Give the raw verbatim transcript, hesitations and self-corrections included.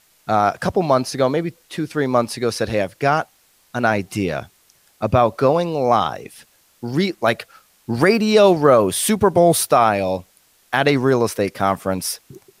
uh, a couple months ago, maybe two, three months ago, said, hey, I've got an idea about going live, re- like Radio Row, Super Bowl style, at a real estate conference